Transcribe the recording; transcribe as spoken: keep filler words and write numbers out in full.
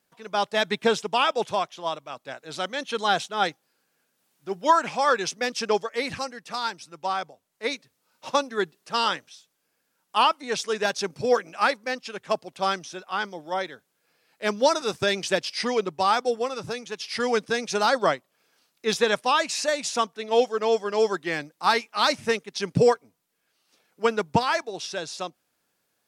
talking about that because the Bible talks a lot about that. As I mentioned last night, the word heart is mentioned over eight hundred times in the Bible. eight hundred times. Obviously, that's important. I've mentioned a couple times that I'm a writer. And one of the things that's true in the Bible, one of the things that's true in things that I write, is that if I say something over and over and over again, I, I think it's important. When the Bible says something,